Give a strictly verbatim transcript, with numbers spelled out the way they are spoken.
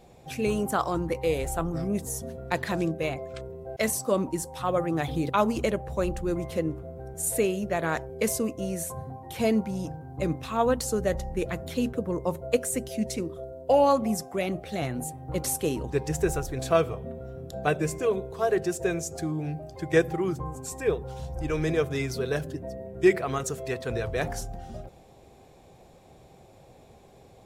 Planes are on the air. Some routes are coming back. Eskom is powering ahead. Are we at a point where we can say that our S O Es can be empowered so that they are capable of executing all these grand plans at scale? The distance has been traveled, but there's still quite a distance to, to get through still. You know, many of these were left with big amounts of debt on their backs.